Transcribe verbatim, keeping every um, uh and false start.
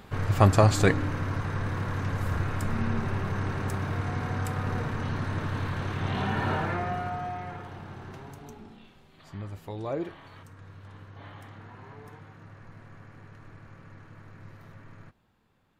Fantastic. It's another full load.